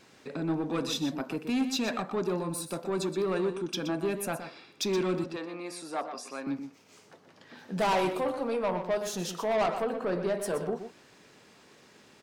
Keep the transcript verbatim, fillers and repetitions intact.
novogodišnje paketiće, a podjelom su također bila i uključena djeca čiji roditelji nisu zaposleni. Da, i koliko mi imamo područnih škola, koliko je djece obuhvaćeno